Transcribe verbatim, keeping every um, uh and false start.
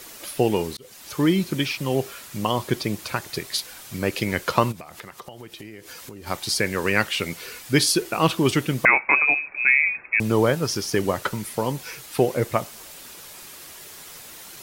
follows three traditional marketing tactics making a comeback, and I can't wait to hear what you have to say in your reaction. This article was written by Noel, as they say where I come from, for a platform